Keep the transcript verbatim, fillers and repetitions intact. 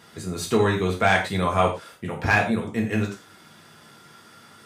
And the story goes back to, you know, how, you know, Pat, you know, in, in the